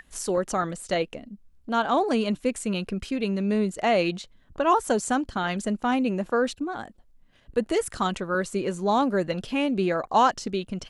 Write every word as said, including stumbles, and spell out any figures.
sorts are mistaken, not only in fixing and computing the moon's age, but also sometimes in finding the first month. But this controversy is longer than can be or ought to be contained